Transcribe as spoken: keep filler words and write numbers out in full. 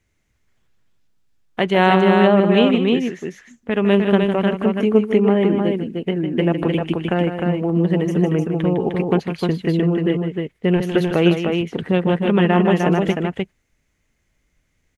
Allá me voy a dormir y pues, pero me encantó hablar contigo el tema del, del- del- de la política, de cómo vemos en este momento o qué concepción tenemos de, de nuestros países, porque de alguna otra manera ambos están afectados.